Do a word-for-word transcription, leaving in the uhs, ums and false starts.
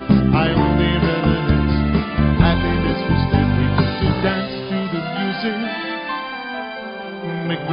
I only reminisce. Happiness was then we could dance to the music. Make